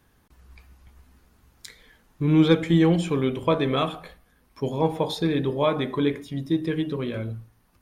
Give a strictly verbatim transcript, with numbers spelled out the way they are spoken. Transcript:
Nous nous appuyons sur le droit des marques pour renforcer les droits des collectivités territoriales.